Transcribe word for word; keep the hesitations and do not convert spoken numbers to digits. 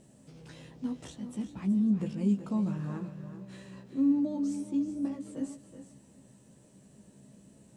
No přece, paní Drejková, musíme se